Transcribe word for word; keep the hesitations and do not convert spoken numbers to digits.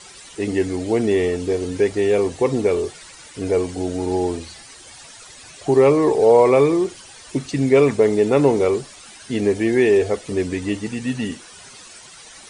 e ngel woni e nder mbegeyal godngal ngal googu rose kural oolal puccingal bange nanongal ina rewe hakkunde mbegeji ɗiɗi ɗi